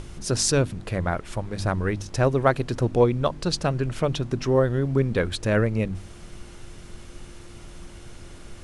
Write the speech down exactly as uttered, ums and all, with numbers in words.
as a servant came out from Miss Amory to tell the ragged little boy not to stand in front of the drawing-room window staring in.